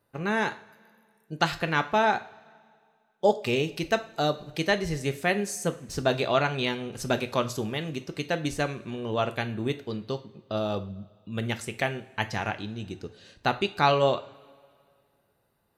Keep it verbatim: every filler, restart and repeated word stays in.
Karena entah kenapa oke okay, kita uh, kita di sisi fans se- sebagai orang yang sebagai konsumen gitu kita bisa mengeluarkan duit untuk uh, menyaksikan acara ini gitu. Tapi kalau